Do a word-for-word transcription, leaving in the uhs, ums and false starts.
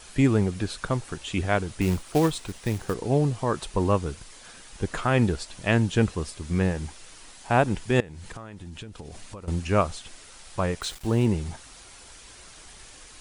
feeling of discomfort she had at being forced to think her own heart's beloved, the kindest and gentlest of men, hadn't been kind and gentle but unjust by explaining